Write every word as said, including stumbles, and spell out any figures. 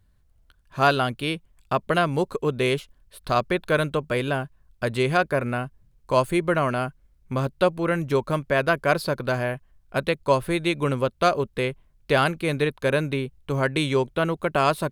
ਹਾਲਾਂਕਿ, ਆਪਣਾ ਮੁੱਖ ਉਦੇਸ਼ ਸਥਾਪਿਤ ਕਰਨ ਤੋਂ ਪਹਿਲਾਂ ਅਜਿਹਾ ਕਰਨਾ, ਕੌਫੀ ਬਣਾਉਣਾ, ਮਹੱਤਵਪੂਰਨ ਜੋਖਮ ਪੈਦਾ ਕਰ ਸਕਦਾ ਹੈ ਅਤੇ ਕੌਫੀ ਦੀ ਗੁਣਵੱਤਾ ਉੱਤੇ ਧਿਆਨ ਕੇਂਦਰਿਤ ਕਰਨ ਦੀ ਤੁਹਾਡੀ ਯੋਗਤਾ ਨੂੰ ਘਟਾ ਸਕਦਾ ਹੈ।